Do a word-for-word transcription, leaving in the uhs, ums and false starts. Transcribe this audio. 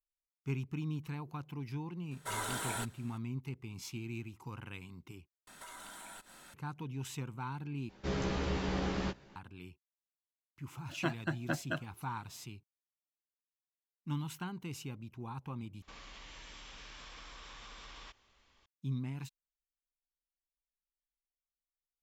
Per i primi tre o quattro giorni ho avuto continuamente pensieri ricorrenti. Ho cercato di osservarli, più facile a dirsi che a farsi. Nonostante sia abituato a meditare, immerso